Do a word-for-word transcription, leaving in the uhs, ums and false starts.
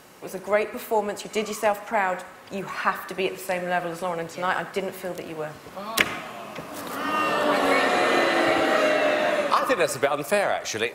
It was a great performance. You did yourself proud. You have to be at the same level as Lauren, and tonight I didn't feel that you were. I think that's a bit unfair, actually.